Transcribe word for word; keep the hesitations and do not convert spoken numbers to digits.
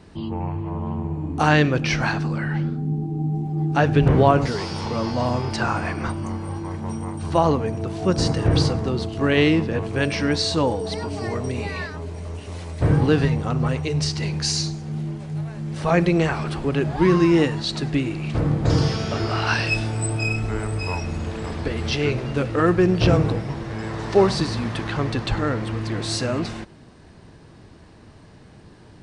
I'm a traveler. I've been wandering for a long time, following the footsteps of those brave, adventurous souls before me, living on my instincts, finding out what it really is to be alive. Beijing, the urban jungle, forces you to come to terms with yourself